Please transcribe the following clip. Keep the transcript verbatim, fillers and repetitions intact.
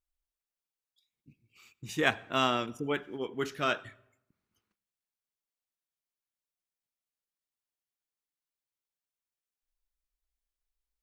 Yeah. Um, so what, what which cut?